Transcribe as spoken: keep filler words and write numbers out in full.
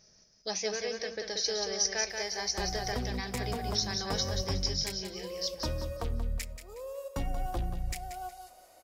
La seva reinterpretació de Descartes ha estat determinant per impulsar noves tendències en l'idealisme.